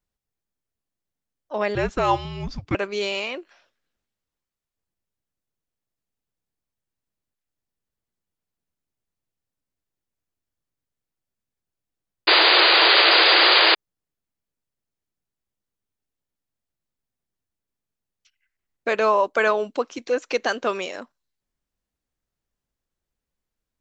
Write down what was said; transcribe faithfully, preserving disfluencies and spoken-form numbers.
Hola, Samu, súper bien. Pero, pero un poquito es que tanto miedo.